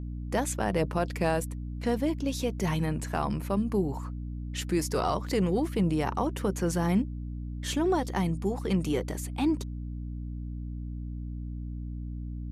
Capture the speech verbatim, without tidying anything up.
Das war der Podcast Verwirkliche deinen Traum vom Buch. Spürst du auch den Ruf in dir, Autor zu sein? Schlummert ein Buch in dir, das endlich